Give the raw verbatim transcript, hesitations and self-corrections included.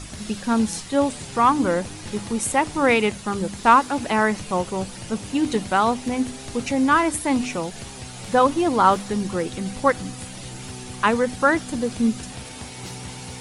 becomes still stronger if we separate it from the thought of Aristotle a few developments which are not essential, though he allowed them great importance. I refer to the